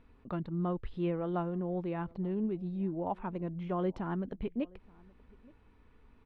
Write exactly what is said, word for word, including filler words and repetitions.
going to mope here alone all the afternoon with you off having a jolly time at the picnic?